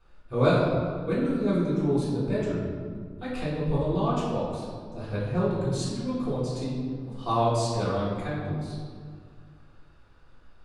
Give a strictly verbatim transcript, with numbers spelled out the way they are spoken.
However, when looking over the drawers in the bedroom, I came upon a large box that had held a considerable quantity of hard sterile candles.